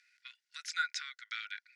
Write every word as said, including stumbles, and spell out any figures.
Well, let's not talk about it.